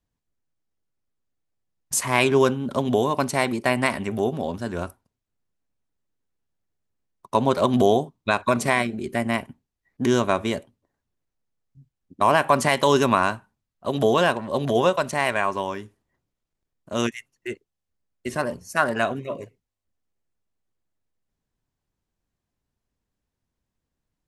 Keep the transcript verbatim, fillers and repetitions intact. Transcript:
Sai luôn, ông bố và con trai bị tai nạn thì bố mổ làm sao được. Có một ông bố và con trai bị tai nạn, đưa vào viện. Đó là con trai tôi cơ mà. Ông bố là ông bố với con trai vào rồi. Ừ thì, thì, thì sao lại sao lại là ông nội?